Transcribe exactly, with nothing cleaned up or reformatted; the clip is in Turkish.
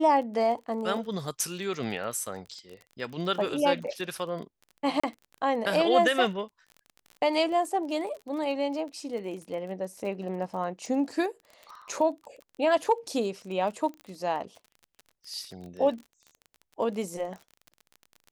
ileride hani Ben bunu hatırlıyorum ya sanki. Ya bunlar bak bir özel ileride güçleri falan. aynen Heh, o evlensem deme bu. ben evlensem gene bunu evleneceğim kişiyle de izlerim ya da sevgilimle falan. Çünkü çok ya çok keyifli ya çok güzel. O Şimdi o dizi.